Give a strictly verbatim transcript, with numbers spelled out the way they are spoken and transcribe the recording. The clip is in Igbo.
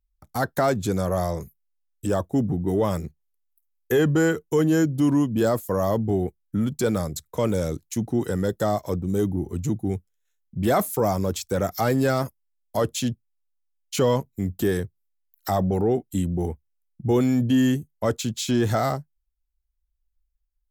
aka General Yakubu Gowon, ebe onye duru Biafra bụ Lieutenant Colonel Chukwuemeka Odumegwu Ojukwu. Biafra nọchitere anya ọchịchọ nke agbụrụ Igbo bụ ndị ọchịchị ha